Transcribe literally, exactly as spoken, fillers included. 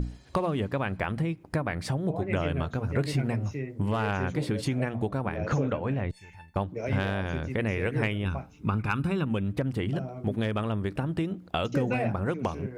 Có bao giờ các bạn cảm thấy các bạn sống một cuộc đời mà các bạn rất siêng năng không? Và cái sự siêng năng của các bạn không đổi lại sự thành công. À, cái này rất hay nha. Bạn cảm thấy là mình chăm chỉ lắm. Một ngày bạn làm việc tám tiếng, ở cơ quan bạn rất bận,